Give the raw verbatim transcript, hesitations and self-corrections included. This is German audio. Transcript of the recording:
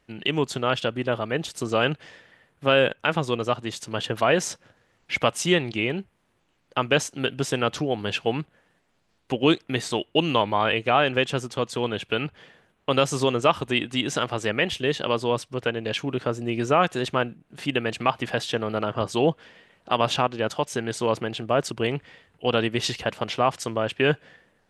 ein emotional stabilerer Mensch zu sein, weil einfach so eine Sache, die ich zum Beispiel weiß, spazieren gehen, am besten mit ein bisschen Natur um mich rum, beruhigt mich so unnormal, egal in welcher Situation ich bin. Und das ist so eine Sache, die, die ist einfach sehr menschlich, aber sowas wird dann in der Schule quasi nie gesagt. Ich meine, viele Menschen machen die Feststellung dann einfach so, aber es schadet ja trotzdem nicht, sowas Menschen beizubringen. Oder die Wichtigkeit von Schlaf zum Beispiel.